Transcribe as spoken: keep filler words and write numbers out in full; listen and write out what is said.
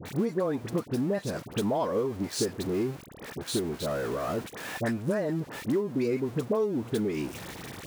"We're going to put the net up tomorrow," he said to me, as soon as I arrived, "and then you'll be able to bowl to me."